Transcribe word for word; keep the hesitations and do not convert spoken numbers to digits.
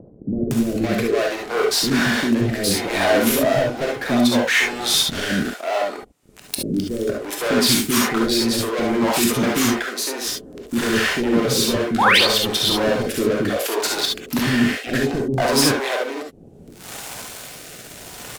like a lady that you can see we have uh, one-cut options um, with thirty frequencies for rolling off the low frequencies. You've got a slope adjustment as well for the low-cut filters. As I said, we have